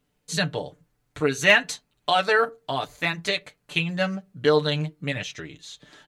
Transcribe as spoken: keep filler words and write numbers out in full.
Simple. Present other authentic kingdom-building ministries.